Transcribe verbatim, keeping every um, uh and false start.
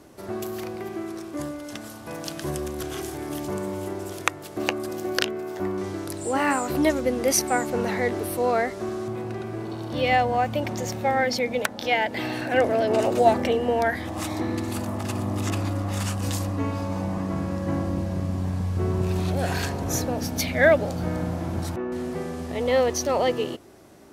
Wow, I've never been this far from the herd before. Yeah, well, I think it's as far as you're gonna get. I don't really want to walk anymore. Ugh, it smells terrible. I know, it's not like it